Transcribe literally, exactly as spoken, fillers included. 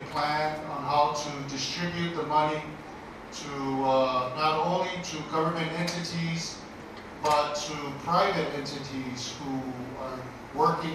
plan on how to distribute the money to uh, not only to government entities, but to private entities who are working